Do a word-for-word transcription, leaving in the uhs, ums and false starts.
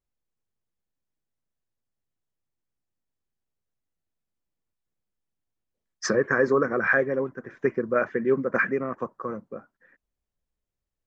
ساعتها عايز اقول لك على حاجه، لو انت تفتكر بقى في اليوم ده تحديدا انا افكرك بقى.